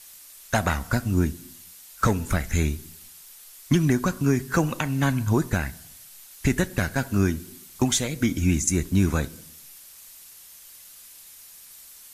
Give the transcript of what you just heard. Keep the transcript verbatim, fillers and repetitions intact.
Ta bảo các ngươi, không phải thế. Nhưng nếu các ngươi không ăn năn hối cải, thì tất cả các ngươi cũng sẽ bị hủy diệt như vậy.